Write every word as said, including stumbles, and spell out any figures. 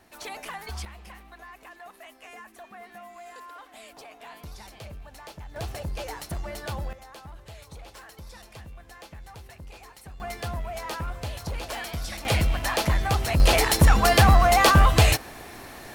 Check on the chat, but I got no fake out to win low. Check on the chat, but I got no fake out to win low. Check on the chat, but I got no fake out to win low. Check on the chat, but I got no fake out to win low.